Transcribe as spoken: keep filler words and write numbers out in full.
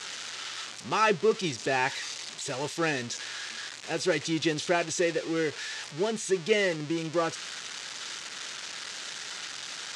MyBookie's back. Tell a friend. That's right, D-Gens. Proud to say that we're once again being brought to